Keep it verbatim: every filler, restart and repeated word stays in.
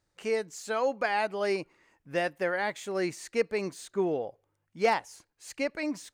kids so badly that they're actually skipping school. Yes, skipping school.